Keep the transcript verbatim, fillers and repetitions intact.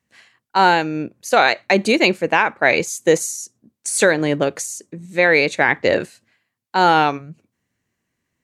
Um, so I, I do think for that price, this certainly looks very attractive. Um,